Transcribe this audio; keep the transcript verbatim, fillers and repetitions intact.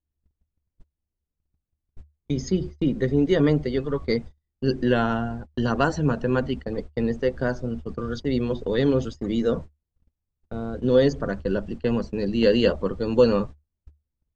Y sí, sí, definitivamente, yo creo que la, la base matemática en, en este caso nosotros recibimos o hemos recibido, ah, no es para que la apliquemos en el día a día, porque bueno,